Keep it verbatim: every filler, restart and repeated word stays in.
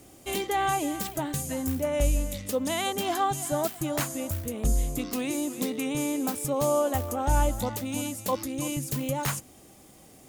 Each passing day, so many hearts are filled with pain. The grief within my soul, I cry for peace, for peace we ask.